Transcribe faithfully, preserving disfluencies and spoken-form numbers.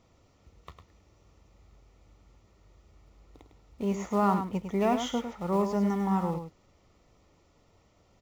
Ислам Итляшев, «Роза на морозе».